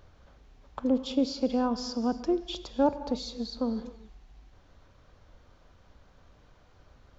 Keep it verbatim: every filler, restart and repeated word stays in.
включи сериал сваты четвертый сезон